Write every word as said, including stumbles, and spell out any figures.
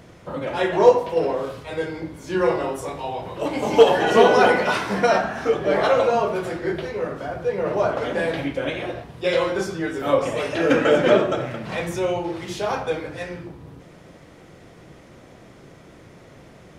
Okay. I wrote four and then zero notes on all of them. So I'm like, like, I don't know if that's a good thing or a bad thing or what. But then, have you done it yet? Yeah, oh, this was years ago. Okay. Like years ago. And so we shot them, and